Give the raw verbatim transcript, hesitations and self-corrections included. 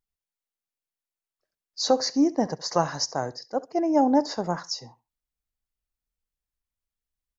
Soks giet net op slach en stuit, dat kinne jo net ferwachtsje.